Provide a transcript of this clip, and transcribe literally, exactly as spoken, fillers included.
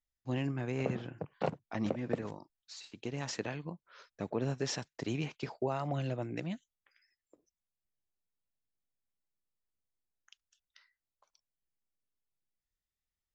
ponerme a ver anime, pero si quieres hacer algo, ¿te acuerdas de esas trivias que jugábamos en la pandemia?